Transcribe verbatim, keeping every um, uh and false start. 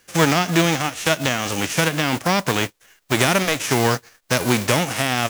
we're not doing hot shutdowns and we shut it down properly, we got to make sure that we don't have